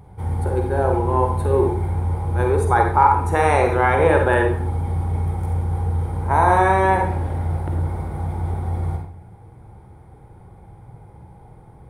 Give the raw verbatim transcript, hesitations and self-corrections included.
Take that one off too. Man, it's like popping tags right here, baby. Hi.